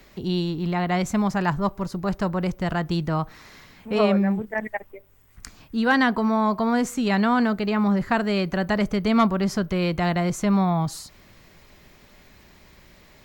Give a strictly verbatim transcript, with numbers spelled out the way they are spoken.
y, y le agradecemos a las dos, por supuesto, por este ratito. Bueno, eh, muchas gracias. Ivana, como, como decía, ¿no? No queríamos dejar de tratar este tema, por eso te, te agradecemos